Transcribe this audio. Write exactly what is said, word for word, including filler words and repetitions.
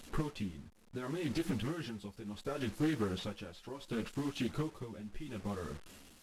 Protein. There are many different versions of the nostalgic flavor, such as frosted, fruity, cocoa and peanut butter.